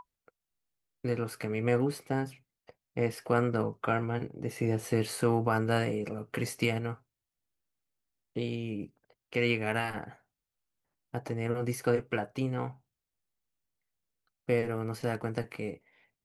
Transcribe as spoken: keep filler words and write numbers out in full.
de los que a mí me gustan es cuando Cartman decide hacer su banda de rock cristiano y quiere llegar a, a tener un disco de platino, pero no se da cuenta que